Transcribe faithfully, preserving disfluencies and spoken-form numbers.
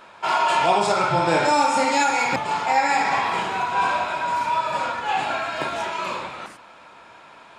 Vamos a responder. No, señores. A ver.